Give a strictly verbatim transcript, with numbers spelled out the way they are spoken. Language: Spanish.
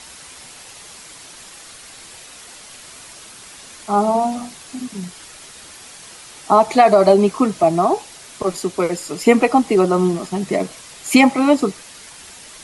Ah, ah, claro, ahora es mi culpa, ¿no? Por supuesto. Siempre contigo es lo mismo, Santiago. Siempre resulta.